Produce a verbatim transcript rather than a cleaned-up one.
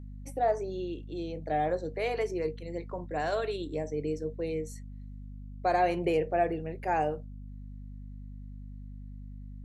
y, y entrar a los hoteles y ver quién es el comprador y, y hacer eso pues para vender, para abrir mercado.